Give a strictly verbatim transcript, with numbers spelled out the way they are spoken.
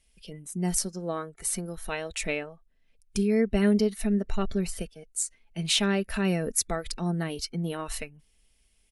Chickens nestled along the single-file trail. Deer bounded from the poplar thickets, and shy coyotes barked all night in the offing.